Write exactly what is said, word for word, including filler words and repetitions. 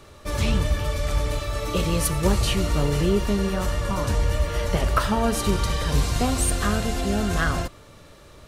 Think. It is what you believe in your heart that caused you to confess out of your mouth